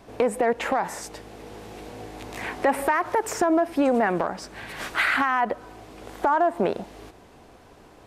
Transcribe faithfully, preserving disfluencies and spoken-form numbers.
is their trust. The fact that some of you members had thought of me